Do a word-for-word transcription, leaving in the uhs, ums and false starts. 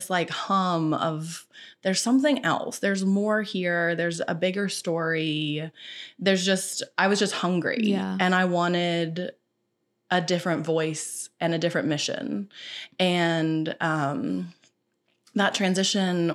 like hum of there's something else. There's more here. There's a bigger story. There's just, I was just hungry. Yeah. And I wanted a different voice and a different mission. And um, that transition